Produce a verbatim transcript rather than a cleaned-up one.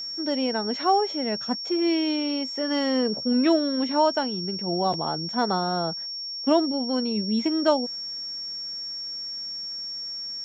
사람들이랑 샤워실을 같이 쓰는 공용 샤워장이 있는 경우가 많잖아. 그런 부분이 위생적